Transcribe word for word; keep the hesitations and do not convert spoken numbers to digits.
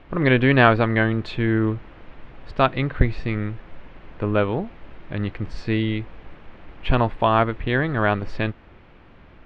What I'm going to do now is I'm going to start increasing the level, and you can see channel five appearing around the center.